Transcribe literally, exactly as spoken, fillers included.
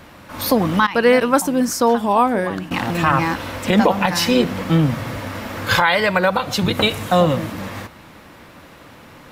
ศูนย์ใหม่ But it must have been so hard ครับเห็นบอกอาชีพขายอะไรมาแล้วบ้างชีวิตนี้เออ